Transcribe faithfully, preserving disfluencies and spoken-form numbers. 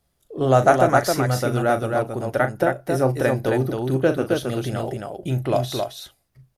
La data màxima de durada del contracte és el trenta-u d'octubre de dos mil dinou, inclòs.